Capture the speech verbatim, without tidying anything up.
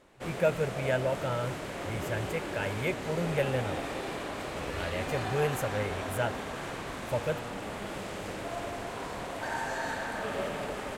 टिका करपी ह्या लोकांक देशाचें कांयच पडून गेल्लें ना. गाडयांचे बैल सगळे एकजात. फकत